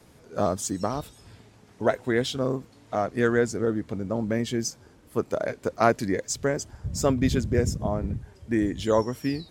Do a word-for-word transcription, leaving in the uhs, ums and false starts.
uh, sea bath, recreational uh, areas where we put down benches for to, to add to the express. Some beaches based on the geography